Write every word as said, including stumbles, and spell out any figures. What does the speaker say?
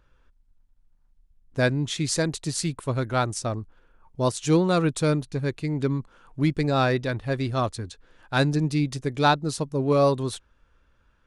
Then she sent to seek for her grandson, whilst Julnar returned to her kingdom weeping-eyed and heavy-hearted, and indeed the gladness of the world was